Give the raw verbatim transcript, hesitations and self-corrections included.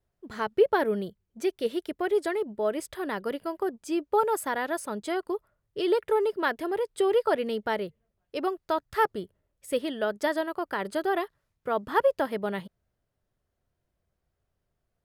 ଭାବିପାରୁନି ଯେ କେହି କିପରି ଜଣେ ବରିଷ୍ଠ ନାଗରିକଙ୍କ ଜୀବନସାରାର ସଞ୍ଚୟକୁ ଇଲେକ୍ଟ୍ରୋନିକ୍ ମାଧ୍ୟମରେ ଚୋରି କରିନେଇପାରେ, ଏବଂ ତଥାପି ସେହି ଲଜ୍ଜାଜନକ କାର୍ଯ୍ୟ ଦ୍ୱାରା ପ୍ରଭାବିତ ହେବ ନାହିଁ।